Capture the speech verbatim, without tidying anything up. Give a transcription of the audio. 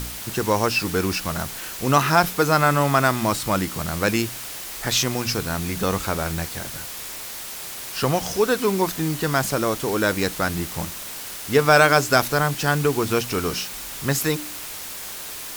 که باهاش روبروش کنم، اونا حرف بزنن و منم ماسمالی کنم، ولی پشیمون شدم لیدا رو خبر نکردم. شما خودتون گفتین که مسئلات اولویت بندی کن. یه ورق از دفترم کند و گذاشت جلوش، مثل این